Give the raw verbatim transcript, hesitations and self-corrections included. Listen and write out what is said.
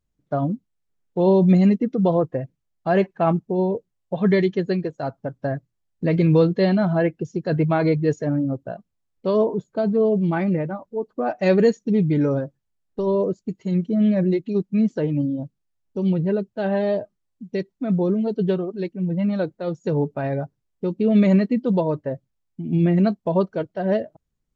हूँ, वो मेहनती तो बहुत है, हर एक काम को बहुत डेडिकेशन के साथ करता है। लेकिन बोलते हैं ना, हर एक किसी का दिमाग एक जैसा नहीं होता है। तो उसका जो माइंड है ना, वो थोड़ा एवरेज से भी बिलो है। तो उसकी थिंकिंग एबिलिटी उतनी सही नहीं है। तो मुझे लगता है, देख मैं बोलूंगा तो जरूर, लेकिन मुझे नहीं लगता उससे हो पाएगा, क्योंकि वो मेहनती तो बहुत है, मेहनत बहुत करता है।